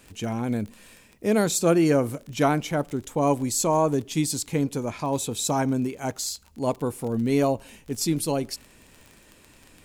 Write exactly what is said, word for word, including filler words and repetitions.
John. And in our study of John chapter twelve, we saw that Jesus came to the house of Simon the ex-leper for a meal. It seems like